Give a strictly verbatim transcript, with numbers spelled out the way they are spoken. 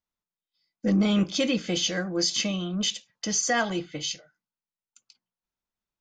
The name Kitty Fisher was changed to Sally Fisher.